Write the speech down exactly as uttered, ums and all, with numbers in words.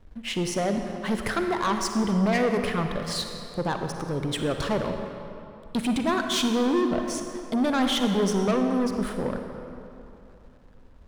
She said, "I have come to ask you to marry the Countess," for that was the lady's real title. "If you do not, she will leave us, and then I shall be as lonely as before."